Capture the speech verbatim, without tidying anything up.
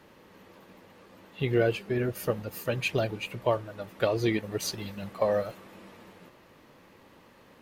He graduated from the French Language Department of Gazi University in Ankara.